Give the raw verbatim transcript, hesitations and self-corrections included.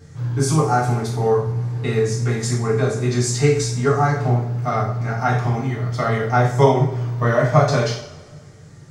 This is what iPhone X four is basically what it does. It just takes your iPhone, uh, not iPhone, your, I'm sorry, your iPhone or your iPod Touch,